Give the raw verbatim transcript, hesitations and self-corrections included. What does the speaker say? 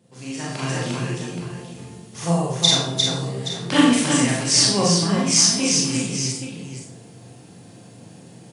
Volte para me fazer a pessoa mais feliz.